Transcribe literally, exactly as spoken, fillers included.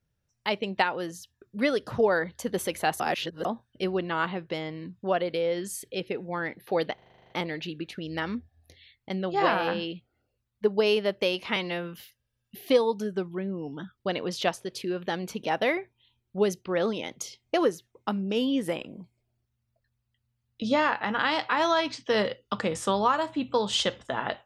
I think that was really core to the success of it. It would not have been what it is if it weren't for the energy between them and the yeah. way the way that they kind of filled the room when it was just the two of them together was brilliant. It was amazing. Yeah, and I, I liked that. Okay, so a lot of people ship that